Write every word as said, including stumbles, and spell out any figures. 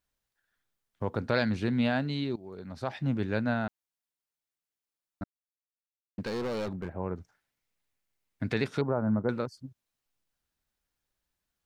هو كان طالع من الجيم يعني ونصحني باللي انا. انت ايه رايك بالحوار ده؟ انت ليك خبره عن المجال ده اصلا؟